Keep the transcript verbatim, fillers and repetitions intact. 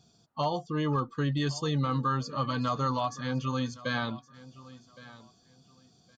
All three were previously members of another Los Angeles band.